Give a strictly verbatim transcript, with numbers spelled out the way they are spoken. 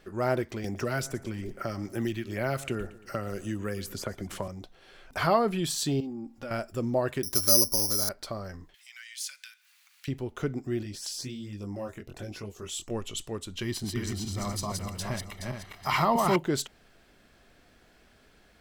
radically and drastically um, immediately after uh, you raised the second fund. How have you seen that the market develop over that time? You know, you said that people couldn't really see the market potential for sports or sports adjacent businesses outside of tech. How focused